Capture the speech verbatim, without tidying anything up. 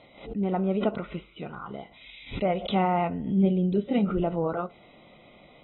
nella mia vita professionale, perché nell'industria in cui lavoro